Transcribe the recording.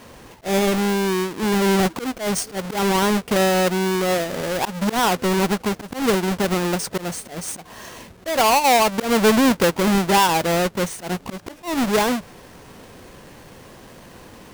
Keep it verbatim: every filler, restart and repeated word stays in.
Ehm, nel contesto abbiamo anche mh, avviato una raccolta fondi all'interno della scuola stessa, però abbiamo voluto coniugare questa raccolta fondi anche